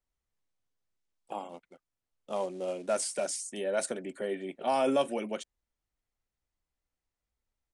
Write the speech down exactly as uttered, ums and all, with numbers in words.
Oh no. Oh no. That's that's yeah, that's gonna be crazy. Oh, I love watching.